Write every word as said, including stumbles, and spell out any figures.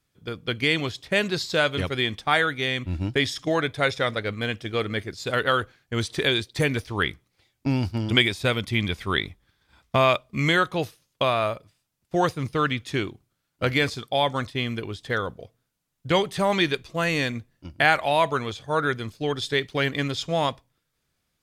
The the game was ten to seven yep. for the entire game. Mm-hmm. They scored a touchdown with like a minute to go to make it, or it was, t- it was ten to three mm-hmm. to make it seventeen to three. Uh, miracle uh, fourth and thirty-two against an Auburn team that was terrible. Don't tell me that playing mm-hmm. at Auburn was harder than Florida State playing in the swamp.